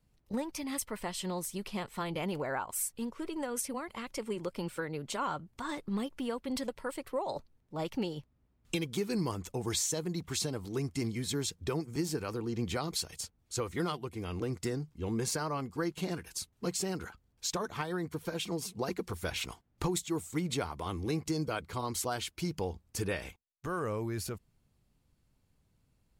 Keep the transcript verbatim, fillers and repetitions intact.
LinkedIn has professionals you can't find anywhere else, including those who aren't actively looking for a new job, but might be open to the perfect role, like me. In a given month, over seventy percent of LinkedIn users don't visit other leading job sites. So if you're not looking on LinkedIn, you'll miss out on great candidates, like Sandra. Start hiring professionals like a professional. Post your free job on linkedin dot com slash people today. Burrow is a